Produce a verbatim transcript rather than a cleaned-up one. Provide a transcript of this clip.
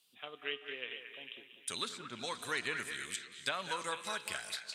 Have a great day ahead. Thank you. To listen to more great interviews, download our podcast.